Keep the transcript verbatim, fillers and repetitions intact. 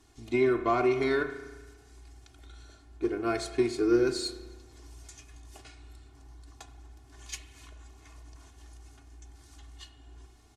deer body hair. Get a nice piece of this.